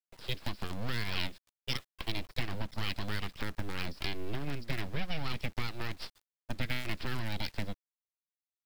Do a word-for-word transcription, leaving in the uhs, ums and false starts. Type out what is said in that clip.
It was alive. Yeah, and it's gonna look like a lot of compromise, and no one's gonna really like it that much, but they're gonna tolerate it because